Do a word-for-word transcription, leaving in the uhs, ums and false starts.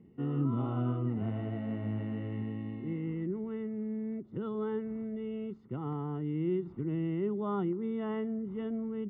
In winter when the sky is grey, why the engine which